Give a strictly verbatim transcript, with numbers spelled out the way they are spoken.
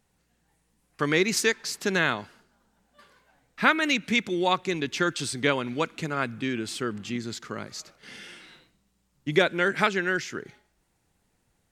From eighty-six to now. How many people walk into churches and go, and what can I do to serve Jesus Christ? You got nur- how's your nursery?